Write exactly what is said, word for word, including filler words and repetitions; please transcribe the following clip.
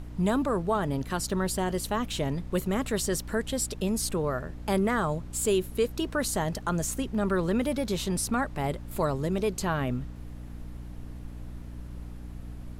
Number one in customer satisfaction with mattresses purchased in-store. And now, save fifty percent on the Sleep Number Limited Edition Smart Bed for a limited time.